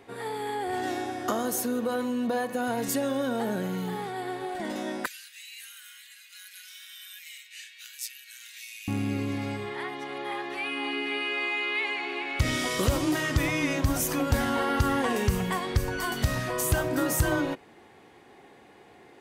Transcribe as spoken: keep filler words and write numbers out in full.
आंसू बन बहता जाए गम में भी मुस्कुराए सबको संग